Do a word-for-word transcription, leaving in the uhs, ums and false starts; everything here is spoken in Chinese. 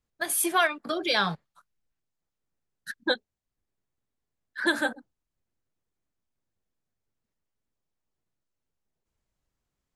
那西方人不都这样吗？